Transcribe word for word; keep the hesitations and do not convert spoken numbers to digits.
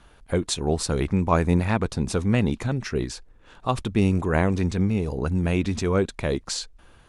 Oats are also eaten by the inhabitants of many countries, after being ground into meal and made into oat cakes.